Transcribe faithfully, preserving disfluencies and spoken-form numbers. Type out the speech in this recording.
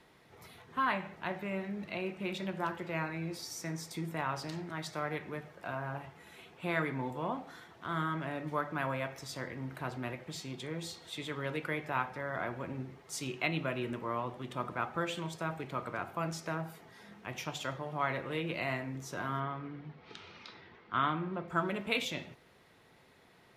Hi, I've been a patient of Doctor Downey's since two thousand. I started with uh, hair removal um, and worked my way up to certain cosmetic procedures. She's a really great doctor. I wouldn't see anybody in the world. We talk about personal stuff, we talk about fun stuff. I trust her wholeheartedly, and um, I'm a permanent patient.